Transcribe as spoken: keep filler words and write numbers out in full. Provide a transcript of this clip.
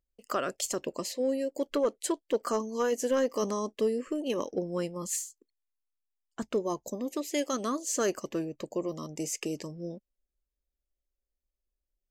から来たとかそういうことはちょっと考えづらいかなというふうには思います。あとはこの女性が何歳かというところなんですけれども、